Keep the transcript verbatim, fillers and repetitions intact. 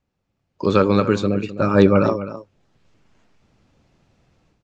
cosa con la persona que está ahí varado.